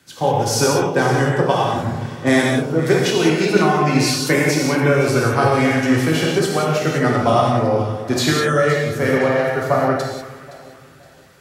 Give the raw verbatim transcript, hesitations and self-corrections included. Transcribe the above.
It's called the sill down here at the bottom. And eventually, even on these fancy windows that are highly energy efficient, this weather stripping on the bottom will deteriorate and fade away after five or ten.